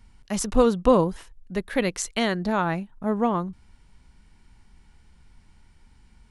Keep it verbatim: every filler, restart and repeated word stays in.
I suppose both, the critics and I, are wrong.